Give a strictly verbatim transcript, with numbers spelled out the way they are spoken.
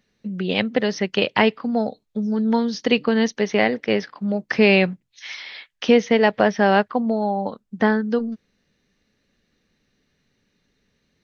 Bien, pero sé que hay como un monstruico en especial que es como que, que se la pasaba como dando